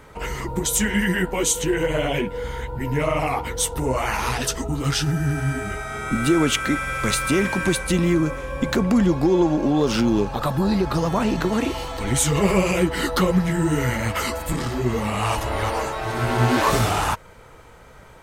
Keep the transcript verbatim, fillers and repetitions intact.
Постели постель, меня спать уложи. Девочка постельку постелила и кобылю голову уложила. А кобыля голова ей говорит: полезай ко мне в правое ухо.